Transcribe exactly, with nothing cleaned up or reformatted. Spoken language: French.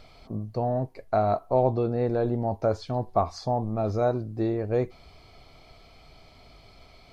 donc à ordonner l'alimentation par sonde nasale des récipients.